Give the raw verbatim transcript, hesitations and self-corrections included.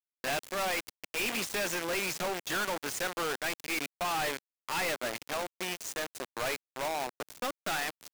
That's right. Amy says in Ladies' Home Journal, December nineteen eighty-five, I have a healthy sense of right and wrong, but sometimes